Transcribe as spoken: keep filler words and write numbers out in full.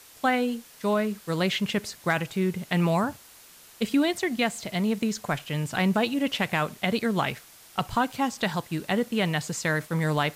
play, joy, relationships, gratitude, and more? If you answered yes to any of these questions, I invite you to check out Edit Your Life, a podcast to help you edit the unnecessary from your life